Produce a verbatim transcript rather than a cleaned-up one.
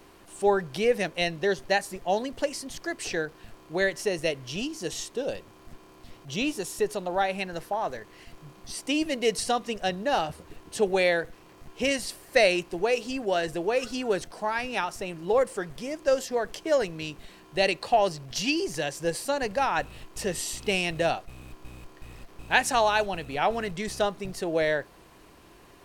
forgive him. And there's that's the only place in Scripture where it says that Jesus stood. Jesus sits on the right hand of the Father. Stephen did something enough to where his faith, the way he was, the way he was crying out, saying, Lord, forgive those who are killing me, that it caused Jesus, the Son of God, to stand up. That's how I want to be. I want to do something to where